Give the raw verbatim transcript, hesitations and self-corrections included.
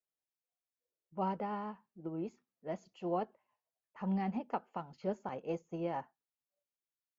วาดา ลุยส์ และสจ๊วตทำงานให้กับฝั่งเชื้อสายเอเชีย